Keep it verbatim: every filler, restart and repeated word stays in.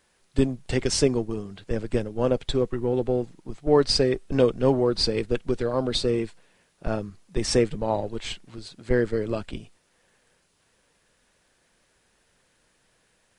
didn't take a single wound. They have, again, a one-up, two-up rerollable with ward save. No, no ward save, but with their armor save, um, they saved them all, which was very, very lucky.